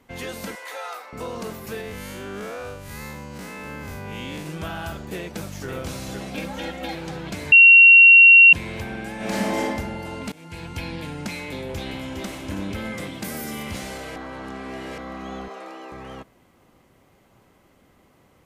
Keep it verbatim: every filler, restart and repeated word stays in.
Just a couple of figures in my pickup truck.